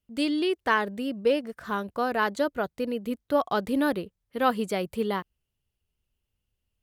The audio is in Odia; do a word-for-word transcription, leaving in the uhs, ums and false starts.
ଦିଲ୍ଲୀ ତାର୍ଦି ବେଗ୍ ଖାଁଙ୍କ ରାଜପ୍ରତିନିଧିତ୍ୱ ଅଧୀନରେ ରହିଯାଇଥିଲା ।